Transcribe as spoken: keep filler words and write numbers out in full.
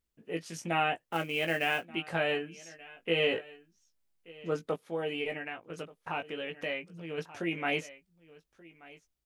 it's just not on the internet because it was before the internet was a popular thing. It was pre-MySpace.